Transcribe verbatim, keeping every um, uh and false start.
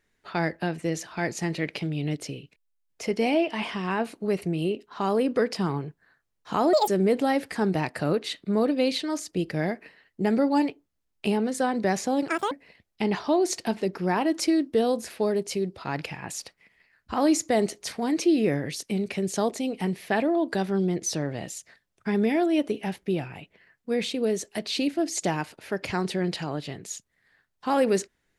part of this heart-centered community. Today, I have with me Holly Bertone. Holly is a midlife comeback coach, motivational speaker, number one Amazon bestselling author, and host of the Gratitude Builds Fortitude podcast. Holly spent twenty years in consulting and federal government service, primarily at the F B I, where she was a chief of staff for counterintelligence. Holly was